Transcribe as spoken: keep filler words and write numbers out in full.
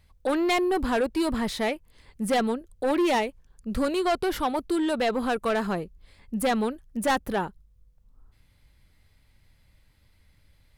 অন্যান্য ভারতীয় ভাষায়, যেমন ওড়িয়ায় ধ্বনিগত সমতুল্য ব্যবহার করা হয়, যেমন যাত্রা।